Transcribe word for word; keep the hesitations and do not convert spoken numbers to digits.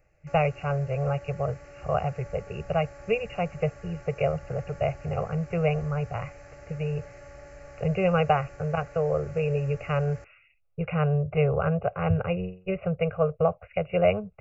very challenging, like it was for everybody. But I really tried to just ease the guilt a little bit. You know, I'm doing my best to be, I'm doing my best, and that's all really you can you can do. And um, I use something called block scheduling